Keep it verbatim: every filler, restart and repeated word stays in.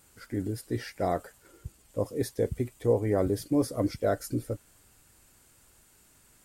stilistisch stark, doch ist der Piktorialismus am stärksten vertreten.